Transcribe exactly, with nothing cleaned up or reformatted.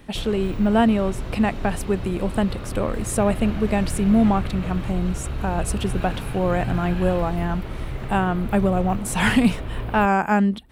Especially millennials connect best with the authentic stories, so I think we're going to see more marketing campaigns uh, such as the Better For It and I Will, I Am, um, I Will, I Want, sorry, uh, and